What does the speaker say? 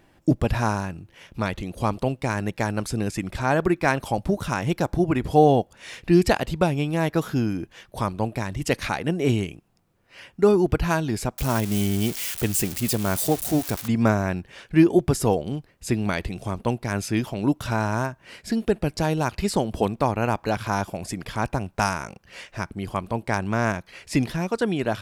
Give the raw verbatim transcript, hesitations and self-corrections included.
อุปทานหมายถึงความต้องการในการนำเสนอสินค้าและบริการของผู้ขายให้กับผู้บริโภคหรือจะอธิบายง่ายๆก็คือความต้องการที่จะขายนั่นเองโดยอุปทานหรือซัพพลายนี้เป็นสิ่งที่จะมาควบคู่กับดีมานด์หรืออุปสงค์ซึ่งหมายถึงความต้องการซื้อของลูกค้าซึ่งเป็นปัจจัยหลักที่ส่งผลต่อระดับราคาของสินค้าต่างๆหากมีความต้องการมากสินค้าก็จะมีรา